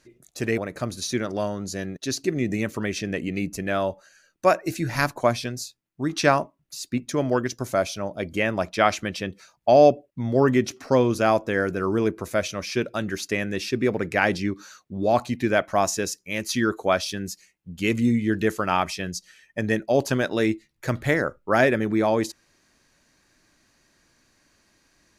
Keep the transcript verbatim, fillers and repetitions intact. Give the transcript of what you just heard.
today when it comes to student loans and just giving you the information that you need to know. But if you have questions, reach out, speak to a mortgage professional. Again, like Josh mentioned, all mortgage pros out there that are really professional should understand this, should be able to guide you, walk you through that process, answer your questions, give you your different options, and then ultimately compare, right? I mean, we always